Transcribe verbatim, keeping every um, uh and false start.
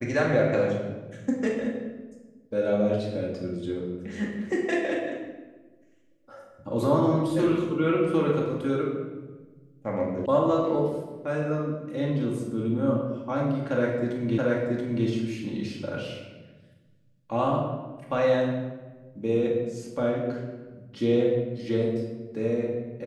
Giden bir arkadaş mı? Beraber çıkartıyoruz cevabı. O zaman onuncu soruyu soruyorum, sonra kapatıyorum. Tamamdır. Ballad of Fallen Angels bölümü hangi karakterin karakterin geçmişini işler? A. Fayen, B. Spike, C. Jet, D.